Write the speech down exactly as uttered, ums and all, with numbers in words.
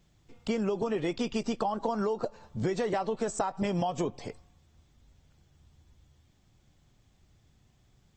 किन लोगों ने रेकी की थी, कौन कौन लोग विजय यादव के साथ में मौजूद थे?